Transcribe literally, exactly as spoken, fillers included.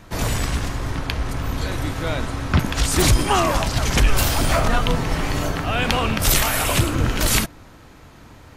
I'm on fire!